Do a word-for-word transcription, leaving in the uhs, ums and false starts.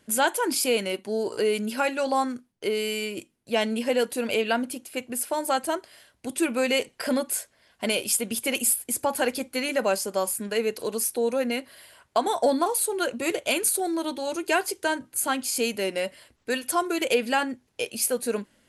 Zaten şey ne bu e, Nihal'le olan e, yani Nihal'e atıyorum evlenme teklif etmesi falan zaten bu tür böyle kanıt hani işte Bihter'e is- ispat hareketleriyle başladı aslında. Evet, orası doğru hani, ama ondan sonra böyle en sonlara doğru gerçekten sanki şeydi hani böyle tam böyle evlen e, işte atıyorum